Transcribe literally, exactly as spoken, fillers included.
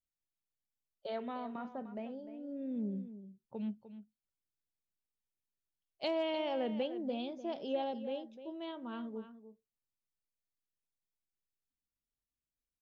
É uma massa bem. Como... É, ela é bem densa e ela é bem tipo meio amargo.